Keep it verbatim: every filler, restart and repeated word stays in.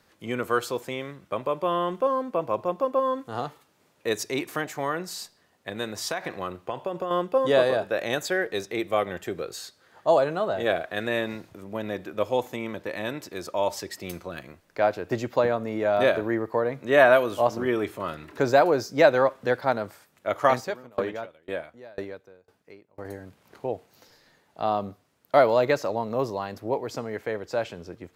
universal theme. Bum bum bum bum bum bum bum bum bum. Uh huh. It's eight French horns, and then the second one, bum bum bum bum. Yeah, bum, yeah. The answer is eight Wagner tubas. Oh, I didn't know that. Yeah, and then when they the whole theme at the end is all sixteen playing. Gotcha. Did you play on the uh, yeah. the re-recording? Yeah, that was awesome. Really fun. Because that was yeah, they're they're kind of across the room from each other. Yeah. Yeah, you got the eight over here. And cool. Um, all right. Well, I guess along those lines, what were some of your favorite sessions that you've